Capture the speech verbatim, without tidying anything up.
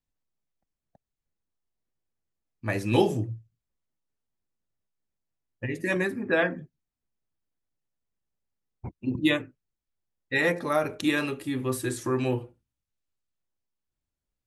Mais novo? A gente tem a mesma idade. Em que ano- É claro, que ano que você se formou?